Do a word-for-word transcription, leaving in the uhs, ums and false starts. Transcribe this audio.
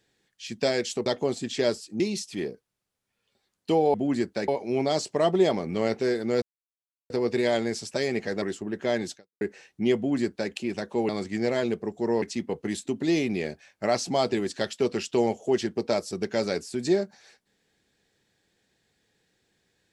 считает, что закон сейчас действие, то будет так. У нас проблема, но это, но это, это вот реальное состояние, когда республиканец, который не будет таки, такого у нас генеральный прокурор типа преступления рассматривать как что-то, что он хочет пытаться доказать в суде,